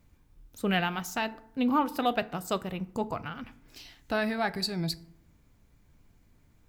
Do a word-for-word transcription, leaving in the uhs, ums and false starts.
sun elämässä? Et, niin haluaisitko lopettaa sokerin kokonaan? Tämä on hyvä kysymys.